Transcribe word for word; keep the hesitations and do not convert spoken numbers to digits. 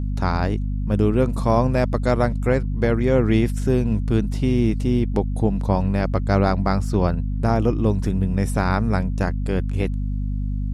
ท้ายมาดูเรื่องของแนวปะการัง Great Barrier Reef ซึ่งพื้นที่ที่ปกคลุมของแนวปะการังบางส่วนได้ลดลงถึงหนึ่งในสามหลังจากเกิดเหตุ